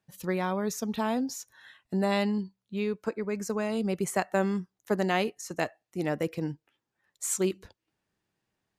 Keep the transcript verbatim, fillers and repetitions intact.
three hours sometimes. And then you put your wigs away, maybe set them for the night so that, you know, they can sleep